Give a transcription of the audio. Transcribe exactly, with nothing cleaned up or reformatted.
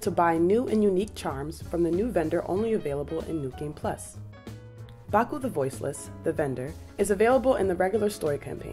to buy new and unique charms from the new vendor only available in New Game Plus. Baku the Voiceless, the vendor, is available in the regular story campaign.